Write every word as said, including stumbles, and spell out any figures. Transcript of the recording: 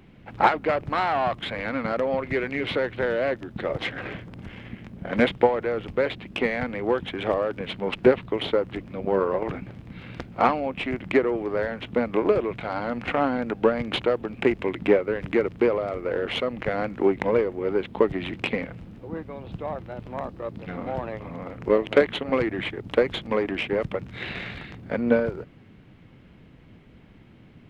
I've got my ox in, and I don't want to get a new Secretary of Agriculture. And this boy does the best he can, and he works as hard, and it's the most difficult subject in the world. And I want you to get over there and spend a little time trying to bring stubborn people together and get a bill out of there of some kind that we can live with as quick as you can. We're going to start that markup in the right, morning. All right. Well, take some leadership. Take some leadership, and and. Uh,